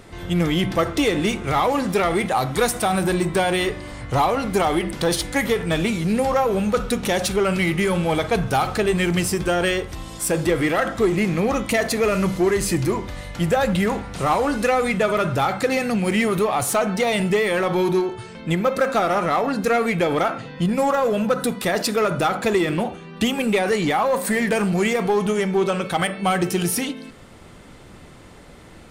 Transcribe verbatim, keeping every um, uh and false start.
ಇನ್ನು ಈ ಪಟ್ಟಿಯಲ್ಲಿ ರಾಹುಲ್ ದ್ರಾವಿಡ್ ಅಗ್ರಸ್ಥಾನದಲ್ಲಿದ್ದಾರೆ. ರಾಹುಲ್ ದ್ರಾವಿಡ್ ಟೆಸ್ಟ್ ಕ್ರಿಕೆಟ್ನಲ್ಲಿ ಇನ್ನೂರ ಒಂಬತ್ತು ಕ್ಯಾಚ್ಗಳನ್ನು ಹಿಡಿಯುವ ಮೂಲಕ ದಾಖಲೆ ನಿರ್ಮಿಸಿದ್ದಾರೆ. ಸದ್ಯ ವಿರಾಟ್ ಕೊಹ್ಲಿ ನೂರು ಕ್ಯಾಚ್ಗಳನ್ನು ಪೂರೈಸಿದ್ದು, ಇದಾಗಿಯೂ ರಾಹುಲ್ ದ್ರಾವಿಡ್ ಅವರ ದಾಖಲೆಯನ್ನು ಮುರಿಯುವುದು ಅಸಾಧ್ಯ ಎಂದೇ ಹೇಳಬಹುದು. ನಿಮ್ಮ ಪ್ರಕಾರ ರಾಹುಲ್ ದ್ರಾವಿಡ್ ಅವರ ಇನ್ನೂರ ಒಂಬತ್ತು ಕ್ಯಾಚ್ಗಳ ದಾಖಲೆಯನ್ನು ಟೀಮ್ ಇಂಡಿಯಾದ ಯಾವ ಫೀಲ್ಡರ್ ಮುರಿಯಬಹುದು ಎಂಬುದನ್ನು ಕಮೆಂಟ್ ಮಾಡಿ ತಿಳಿಸಿ.